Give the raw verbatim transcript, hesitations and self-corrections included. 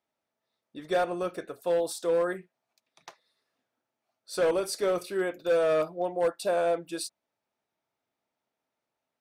You've got to look at the full story. So let's go through it uh, one more time. Just